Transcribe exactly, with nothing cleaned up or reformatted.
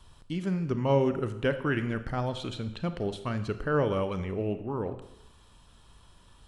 Even the mode of decorating their palaces and temples finds a parallel in the Old World.